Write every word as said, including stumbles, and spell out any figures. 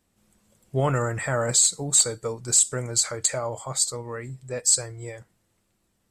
Warner and Harris also built the Springers Hotel hostelry that same year.